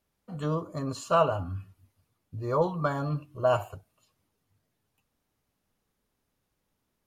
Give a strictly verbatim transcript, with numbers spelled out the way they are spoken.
Do in Salem? The old man laughed.